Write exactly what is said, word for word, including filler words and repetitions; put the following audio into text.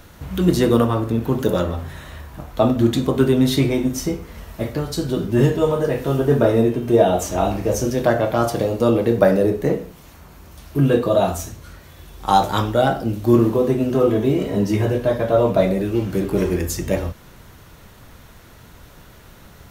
তুমি যে কোনোভাবে তুমি করতে পারবা। তো আমি দুটি পদ্ধতি আমি শিখিয়ে দিচ্ছি। একটা হচ্ছে যেহেতু আমাদের একটা অলরেডি বাইনারিতে দেওয়া আছে, আলীর কাছে যে টাকাটা আছে এটা কিন্তু অলরেডি বাইনারিতে উল্লেখ করা আছে, আর আমরা গরুর গতে কিন্তু অলরেডি জিহাদের টাকাটারও বাইনারি রূপ বের করে ফেলেছি। দেখো